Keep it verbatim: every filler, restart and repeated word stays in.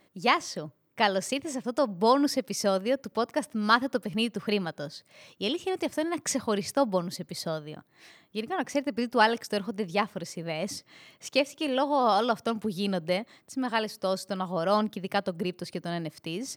Γεια σου! Καλώς ήρθες σε αυτό το bonus επεισόδιο του podcast «Μάθε το παιχνίδι του χρήματος». Η αλήθεια είναι ότι αυτό είναι ένα ξεχωριστό bonus επεισόδιο. Γενικά, να ξέρετε, επειδή του Άλεξ του έρχονται διάφορες ιδέες, σκέφτηκε λόγω όλων αυτών που γίνονται, τις μεγάλες πτώσεις των αγορών και ειδικά των κρύπτος και των εν εφ τις,